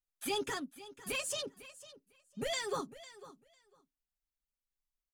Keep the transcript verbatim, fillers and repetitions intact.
全艦前進ブーンを